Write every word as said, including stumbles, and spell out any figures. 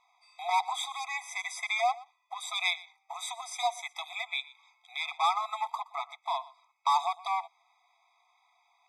ମୋ ଉସୁରରେ ସିରିସିରିଆ ଉସୁରେ ଭୁସୁଭୁସିଆ ଶୀତ ହେଲେ ବି ନିର୍ବାଣୋନ୍ମୁଖ ପ୍ରଦୀପ ଆହତ